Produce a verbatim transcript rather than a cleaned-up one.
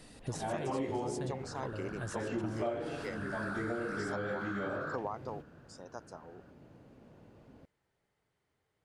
誒可以好中秋紀念公園嘅，佢玩到唔捨得走。